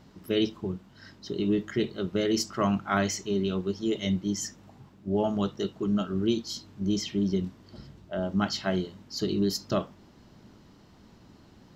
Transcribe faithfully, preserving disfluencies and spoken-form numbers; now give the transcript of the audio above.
very cold. So it will create a very strong ice area over here, and this warm water could not reach this region uh, much higher, so it will stop.